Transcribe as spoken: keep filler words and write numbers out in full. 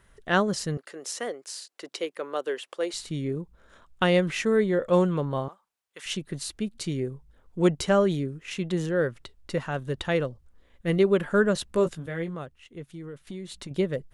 Allison consents to take a mother's place to you. I am sure your own mamma, if she could speak to you, would tell you she deserved to have the title, and it would hurt us both very much if you refused to give it.